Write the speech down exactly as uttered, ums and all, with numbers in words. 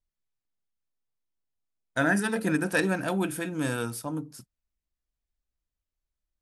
انا عايز اقول لك ان ده تقريبا اول فيلم صامت.